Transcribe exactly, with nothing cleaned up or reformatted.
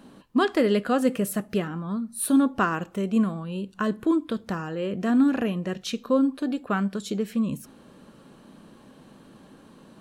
Molte delle cose che sappiamo sono parte di noi al punto tale da non renderci conto di quanto ci definiscono.